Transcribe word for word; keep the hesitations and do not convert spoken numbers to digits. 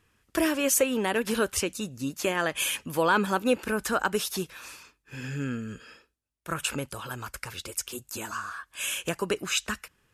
Právě se jí narodilo třetí dítě, ale volám hlavně proto, abych ti... Hmm, proč mi tohle matka vždycky dělá? Jakoby už tak